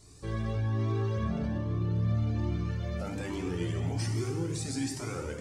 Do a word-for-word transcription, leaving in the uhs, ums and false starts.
Антонина и ее муж вернулись из ресторана.